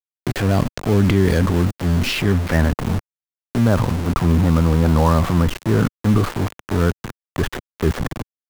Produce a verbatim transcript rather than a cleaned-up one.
cut out poor dear Edward in sheer vanity. He meddled between him and Leonora from a sheer imbecile spirit of distribution.